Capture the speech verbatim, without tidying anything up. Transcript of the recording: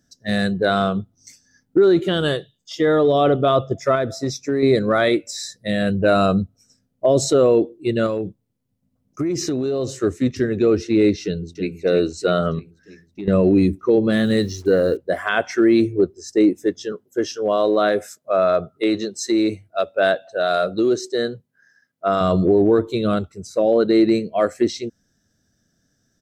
and um, really kind of share a lot about the tribe's history and rights, and um, also, you know, grease the wheels for future negotiations, because um, you know, we've co-managed the the hatchery with the State Fish and, Fish and Wildlife uh, Agency up at uh, Lewiston. Um, we're working on consolidating our fishing